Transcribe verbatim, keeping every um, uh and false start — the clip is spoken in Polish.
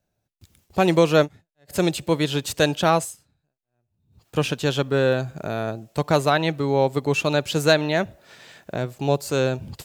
Panie Boże, chcemy Ci powierzyć ten czas. Proszę Cię, żeby to kazanie było wygłoszone przeze mnie w mocy